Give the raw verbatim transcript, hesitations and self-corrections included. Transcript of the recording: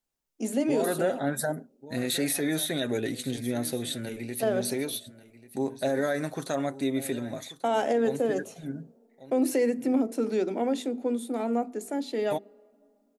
Bu İzlemiyorsun. arada hani sen e, şeyi seviyorsun ya, böyle İkinci Dünya Savaşı'nla ilgili filmleri Evet. seviyorsun. Bu Er Ryan'ı Kurtarmak diye bir film var. Aa, Onu evet evet. seyrettin mi? Onu seyrettiğimi hatırlıyorum ama şimdi konusunu anlat desen şey Tom, yap.